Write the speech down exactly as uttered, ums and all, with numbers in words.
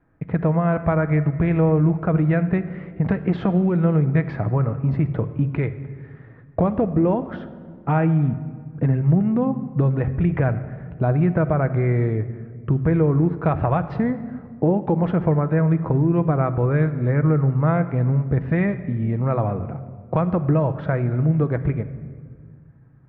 Es que tomar para que tu pelo luzca brillante. Entonces eso Google no lo indexa. Bueno, insisto, ¿y qué? ¿Cuántos blogs hay en el mundo donde explican la dieta para que tu pelo luzca azabache o cómo se formatea un disco duro para poder leerlo en un Mac, en un P C y en una lavadora? ¿Cuántos blogs hay en el mundo que expliquen?